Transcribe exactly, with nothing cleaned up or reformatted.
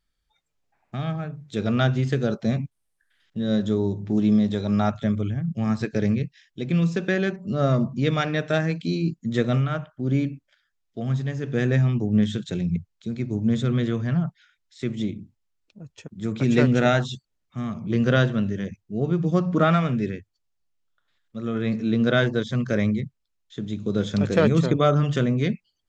हाँ हाँ, जगन्नाथ जी से करते हैं। अ, जो पुरी में जगन्नाथ टेम्पल है वहां से करेंगे। लेकिन उससे पहले अ, ये मान्यता है कि जगन्नाथ पुरी पहुंचने से पहले हम भुवनेश्वर चलेंगे, क्योंकि भुवनेश्वर में जो है ना शिव जी, अच्छा जो कि अच्छा अच्छा। लिंगराज, हाँ लिंगराज मंदिर है, वो भी बहुत पुराना मंदिर है। मतलब लि- लिंगराज दर्शन करेंगे, शिव जी को दर्शन अच्छा करेंगे, उसके अच्छा। बाद हम चलेंगे